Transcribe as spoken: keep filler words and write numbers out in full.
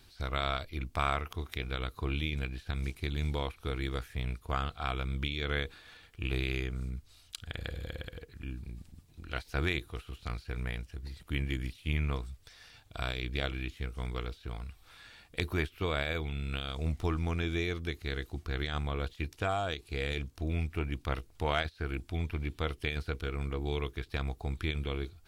sarà il parco che dalla collina di San Michele in Bosco arriva fin qua a lambire le, eh, la Staveco sostanzialmente, quindi vicino ai viali di circonvallazione. E questo è un, un polmone verde che recuperiamo alla città e che è il punto di par- può essere il punto di partenza per un lavoro che stiamo compiendo alle,